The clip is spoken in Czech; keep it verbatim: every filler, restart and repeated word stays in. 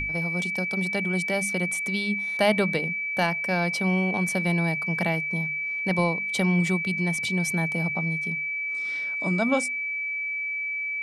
Vy hovoříte o tom, že to je důležité svědectví té doby. Tak čemu on se věnuje konkrétně? Nebo čemu můžou být dnes přínosné ty jeho paměti? On tam vlastně